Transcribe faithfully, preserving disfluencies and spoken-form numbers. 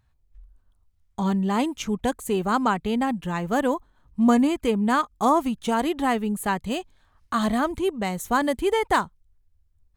Online છૂટક સેવા માટેના ડ્રાઈવરો મને તેમના અવિચારી ડ્રાઇવિંગ સાથે આરામથી બેસવા નથી દેતા.